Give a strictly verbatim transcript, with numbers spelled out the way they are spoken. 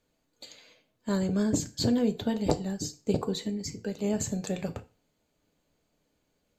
Además, son habituales las discusiones y peleas entre los protagonistas.